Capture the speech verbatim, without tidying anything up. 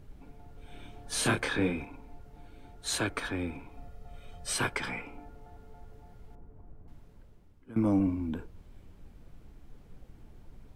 Sacré, sacré, sacré. Le monde